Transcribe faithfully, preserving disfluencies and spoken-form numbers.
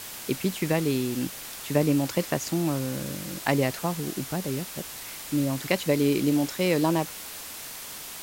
et puis tu vas les tu vas les montrer de façon, heu, aléatoire ou ou pas d'ailleurs peut-être, mais en tout cas tu vas les les montrer, heu, l'un ap